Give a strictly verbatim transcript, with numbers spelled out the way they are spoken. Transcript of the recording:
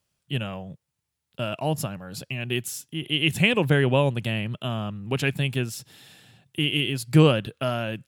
you know, uh, Alzheimer's, and it's it's handled very well in the game, um, which I think is is good. Uh,